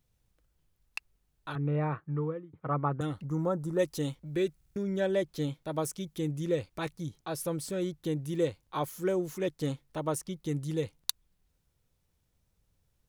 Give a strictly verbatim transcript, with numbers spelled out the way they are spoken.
Anea, Noel, Ramadan, Juma di lɛ cɛn, betunya lɛ cɛn, tabaski cɛn di lɛ, Paki, Assomption yi cɛn di lɛ, Aflɛ wu flɛ cɛn, tabaski cɛn di lɛ.